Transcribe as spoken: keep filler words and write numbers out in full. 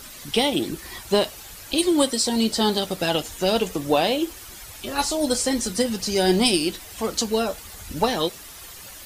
game that, even with this only turned up about a third of the way, that's all the sensitivity I need for it to work well.